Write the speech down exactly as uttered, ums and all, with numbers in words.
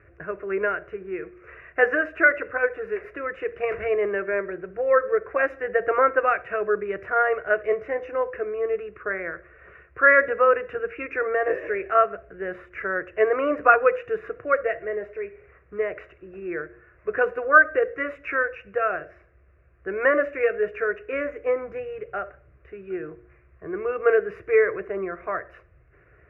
hopefully not to you. As this church approaches its stewardship campaign in November, the board requested that the month of October be a time of intentional community prayer. Prayer devoted to the future ministry of this church and the means by which to support that ministry next year. Because the work that this church does, the ministry of this church, is indeed up to you and the movement of the Spirit within your hearts